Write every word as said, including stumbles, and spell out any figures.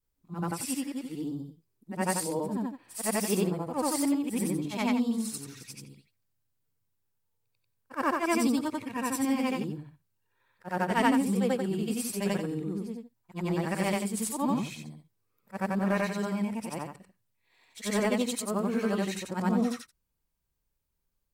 Mam w chwili, na słowa, stracimy posłem wyzначанием слушателей. Как возникла прекрасная Рим, когда из нее появились свои люди, они оказались беспомощны, как новорожденные котята. Человечество выжило лишь потому,